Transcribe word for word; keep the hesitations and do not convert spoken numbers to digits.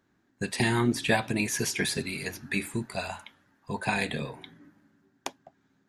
The town's Japanese sister city is Bifuka, Hokkaido.